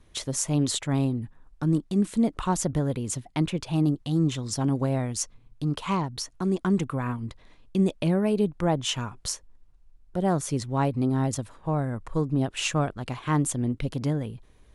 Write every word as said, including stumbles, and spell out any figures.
to the same strain on the infinite possibilities of entertaining angels unawares, in cabs, on the underground, in the aerated bread shops. But Elsie's widening eyes of horror pulled me up short like a hansom in Piccadilly,